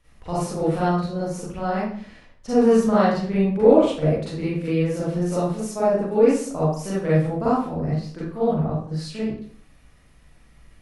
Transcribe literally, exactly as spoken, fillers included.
possible fountain of supply, till this might have been brought back to the affairs of his office by the voice of Sir Raffle Buffle at the corner of the street.